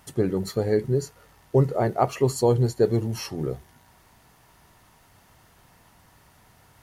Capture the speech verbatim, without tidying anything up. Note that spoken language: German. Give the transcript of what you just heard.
Ausbildungsverhältnis und ein Abschlusszeugnis der Berufsschule.